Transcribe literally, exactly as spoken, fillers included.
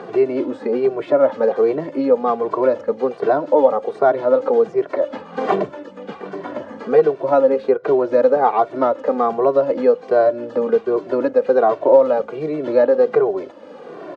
ديني وسيء مشرح مدحوينه إيو معمول كولات كبونتلان أو راكوساري هذا الكوزيرك ميلونكو هذا ليش شركة وزاردها عافمات كما معمولها إيو دولة دولة فدرال كولا كهيري مقالة كروي